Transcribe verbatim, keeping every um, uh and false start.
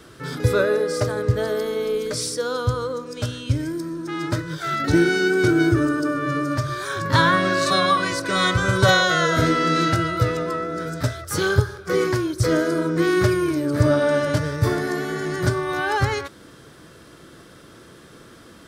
First time they saw me, you knew I was always gonna love you. Tell me, tell me why, why, why.